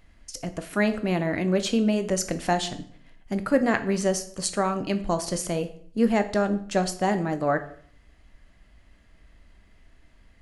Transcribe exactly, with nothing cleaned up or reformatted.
at the frank manner in which he made this confession, and could not resist the strong impulse to say, "You have done just then, my lord."